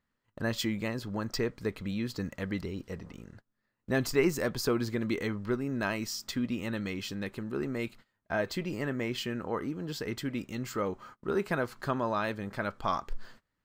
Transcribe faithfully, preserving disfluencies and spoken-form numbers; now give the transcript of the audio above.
and I show you guys one tip that can be used in everyday editing. Now today's episode is going to be a really nice two D animation that can really make uh, two D animation or even just a two D intro really kind of come alive and kind of pop.